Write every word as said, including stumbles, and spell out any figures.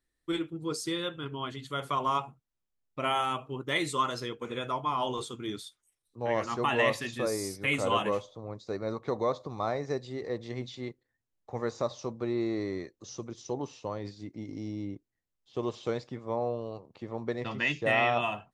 com você, meu irmão, a gente vai falar pra, por dez horas aí. Eu poderia dar uma aula sobre isso. Pegar Nossa, uma eu gosto palestra disso de aí, viu, seis cara? Eu horas. gosto muito disso aí. Mas o que eu gosto mais é de, é de a gente conversar sobre, sobre soluções e, e- e soluções que vão, que vão Também tem, beneficiar ó.